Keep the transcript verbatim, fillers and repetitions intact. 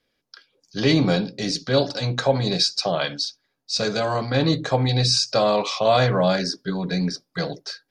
Lehman is built in communist times, so there are many communist-style high-rise buildings built.